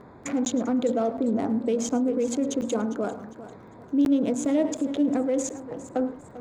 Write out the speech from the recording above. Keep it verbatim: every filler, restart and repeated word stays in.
intention on developing them based on the research of John Gluck, meaning instead of taking a risk of